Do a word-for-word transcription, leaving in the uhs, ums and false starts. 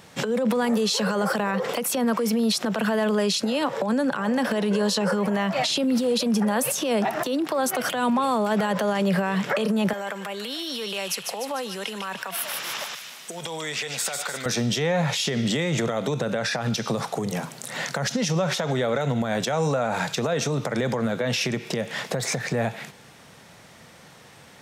Ыры буландейші ғалықыра. Татьяна Кузьминична барғадарлы onun Анна Харидил жағывна. Шемье жен династия тень поластықыра малалада адаланиға. Эрне Галарым Вали, Юлия Дюкова, Юрий Марков. Удуы жен саккар мыжынже, шемье юраду дада шанчықлық куня. Кашны жулақ шагу яврану маяджалла, жылай жыл парле бұрнаган шеріпте тәрсліхлі